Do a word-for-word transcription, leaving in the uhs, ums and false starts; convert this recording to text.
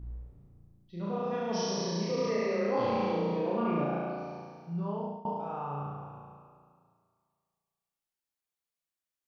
Si no conocemos el sentido teológico de la humanidad, no, uh,